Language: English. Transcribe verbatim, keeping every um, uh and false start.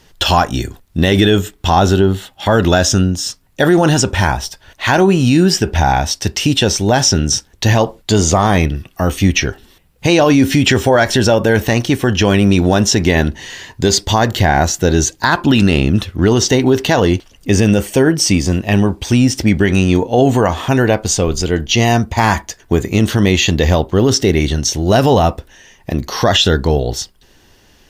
taught you? Negative, positive, hard lessons. Everyone has a past. How do we use the past to teach us lessons to help design our future? Hey, all you future Forexers out there, thank you for joining me once again. This podcast that is aptly named Real Estate with Kelly is in the third season, and we're pleased to be bringing you over one hundred episodes that are jam-packed with information to help real estate agents level up and crush their goals.